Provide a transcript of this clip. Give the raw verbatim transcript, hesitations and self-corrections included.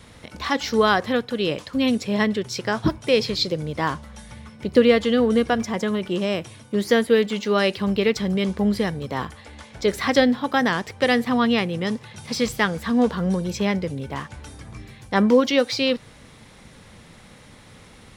타 주와 테러토리에 통행 제한 조치가 확대 실시됩니다. 빅토리아주는 오늘 밤 자정을 기해 뉴사우스웨일즈 주와의 경계를 전면 봉쇄합니다. 즉 사전 허가나 특별한 상황이 아니면 사실상 상호 방문이 제한됩니다. 남부호주 역시